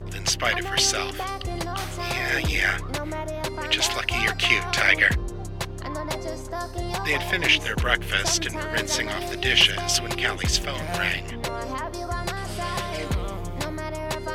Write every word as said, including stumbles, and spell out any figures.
in spite of herself. Yeah, yeah. You're just lucky you're cute, Tiger. They had finished their breakfast and were rinsing off the dishes when Callie's phone rang.